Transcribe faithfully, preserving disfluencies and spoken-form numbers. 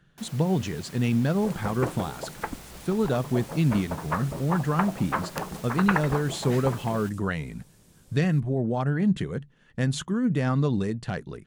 bulges in a metal powder flask. Fill it up with Indian corn or dry peas of any other sort of hard grain. Then pour water into it and screw down the lid tightly.